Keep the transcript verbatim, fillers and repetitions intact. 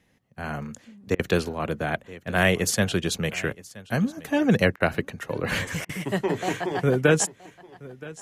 Um, Dave does a lot of that, and I essentially just make sure I'm kind of an air traffic controller. that's that's.